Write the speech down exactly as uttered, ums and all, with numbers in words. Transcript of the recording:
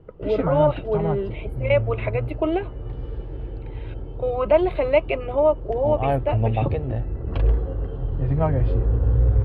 والروح والحساب والحاجات دي كلها. وده اللي خلاك ان هو وهو بيستقبل حكم.